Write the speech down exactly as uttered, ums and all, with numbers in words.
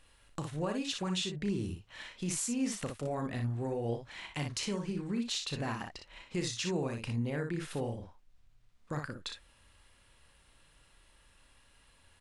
of what each one should be, he sees the form and role, and till he reach to that, his joy can ne'er be full. Ruckert.